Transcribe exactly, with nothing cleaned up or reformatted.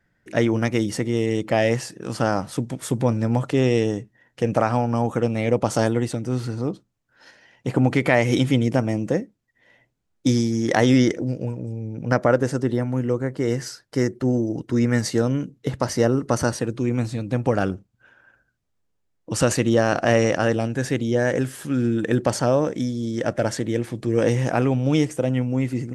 Hay una que dice que caes, o sea, supo- suponemos que, que entras a un agujero negro, pasas el horizonte de sucesos, es como que caes infinitamente. Y hay un- un- una parte de esa teoría muy loca que es que tu, tu dimensión espacial pasa a ser tu dimensión temporal. O sea, sería, eh, adelante sería el, fu- el pasado y atrás sería el futuro. Es algo muy extraño y muy difícil